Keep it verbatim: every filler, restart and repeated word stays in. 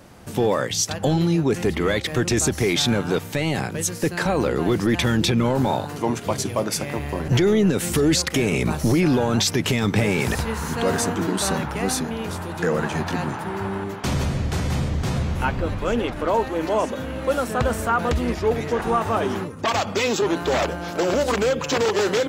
Forced only with the direct participation of the fans, the color would return to normal. Vamos participar dessa campanha. During the first game, we launched the campaign. Vitória sempre deu sangue por você. É hora de retribuir. A campanha em prol do Emoba foi lançada sábado no jogo contra o Avaí. Parabéns, ô Vitória! É um rubro-negro que tirou o vermelho.